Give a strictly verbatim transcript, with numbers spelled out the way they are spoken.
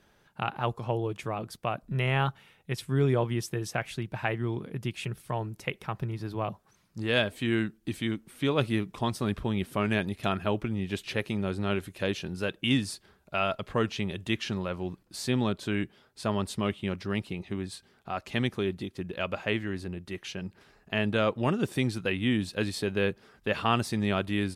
uh, alcohol or drugs. But now it's really obvious that it's actually behavioral addiction from tech companies as well. Yeah, if you if you feel like you're constantly pulling your phone out and you can't help it and you're just checking those notifications, that is uh, approaching addiction level, similar to someone smoking or drinking who is uh, chemically addicted. Our behavior is an addiction. And uh, one of the things that they use, as you said, they're, they're harnessing the ideas